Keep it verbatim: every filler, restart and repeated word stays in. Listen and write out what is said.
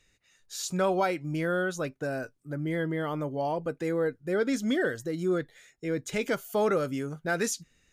Snow White mirrors, like the the mirror mirror on the wall, but they were they were these mirrors that you would they would take a photo of you. Now this